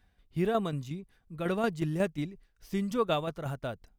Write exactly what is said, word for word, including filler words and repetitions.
हीरामनजी गढ़वा जिल्ह्यातील सिंजो गावात राहतात.